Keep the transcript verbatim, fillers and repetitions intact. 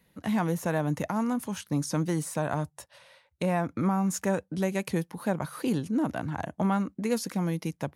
hänvisar även till annan forskning som visar att eh, man ska lägga krut på själva skillnaden här. Och man, dels så kan man ju titta